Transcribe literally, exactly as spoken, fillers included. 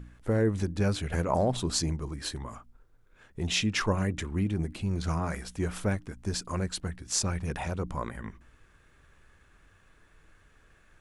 Fairy of the Desert had also seen Bellissima, and she tried to read in the king's eyes the effect that this unexpected sight had had upon him.